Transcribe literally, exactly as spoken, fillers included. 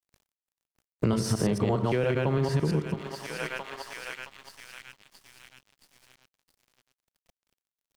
No sé cómo a qué hora comencé.